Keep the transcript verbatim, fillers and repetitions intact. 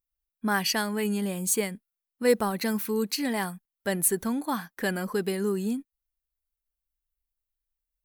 马上为您连线。为保证服务质量，本次通话可能会被录音。